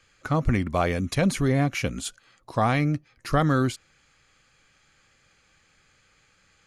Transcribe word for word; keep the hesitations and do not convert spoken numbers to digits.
accompanied by intense reactions, crying, tremors,